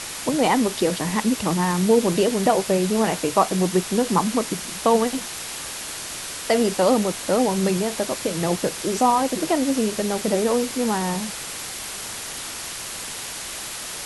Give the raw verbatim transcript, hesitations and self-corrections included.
Mỗi người ăn một kiểu, chẳng hạn như kiểu là mua một đĩa bún đậu về nhưng mà lại phải gọi một bịch nước mắm, một bịch tôm ấy. Tại vì tớ ở một tớ ở một mình nên tớ có thể nấu kiểu tự do ấy, tớ thích ăn cái gì tớ nấu cái đấy thôi, nhưng mà